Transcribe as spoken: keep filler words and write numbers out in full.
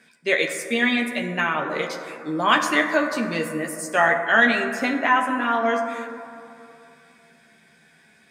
their experience and knowledge, launch their coaching business, start earning ten thousand dollars